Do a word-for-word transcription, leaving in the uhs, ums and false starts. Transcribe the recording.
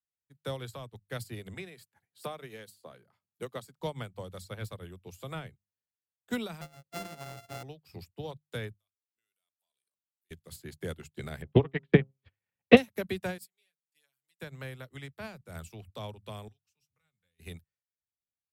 sitten oli saatu käsiin ministeri Sari Essayah, joka sitten kommentoi tässä Hesarin jutussa näin. Kyllähän luksustuotteita viittasi siis tietysti näihin turkiksi. Ehkä pitäisi miettiä, miten meillä ylipäätään suhtaudutaan luksusbrändeihin.